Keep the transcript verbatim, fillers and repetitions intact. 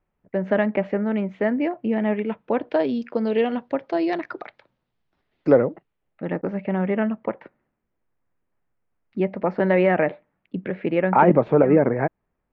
Pensaron que haciendo un incendio iban a abrir las puertas y cuando abrieron las puertas iban a escapar, po. Claro. Pero la cosa es que no abrieron las puertas. Y esto pasó en la vida real. Y prefirieron que Ay, les pasó la vida pusieran, real.